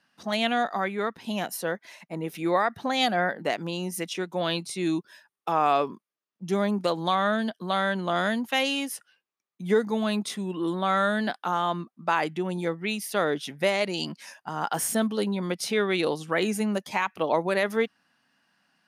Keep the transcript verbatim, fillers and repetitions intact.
planner or you're a pantser. And if you are a planner, that means that you're going to, um, during the learn, learn, learn phase, you're going to learn um, by doing your research, vetting, uh, assembling your materials, raising the capital, or whatever it